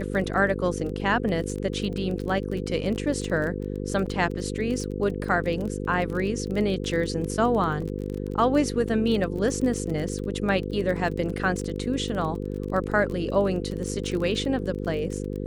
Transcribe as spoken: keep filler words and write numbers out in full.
different articles in cabinets that she deemed likely to interest her, some tapestries, wood carvings, ivories, miniatures, and so on, always with a mien of listlessness which might either have been constitutional or partly owing to the situation of the place,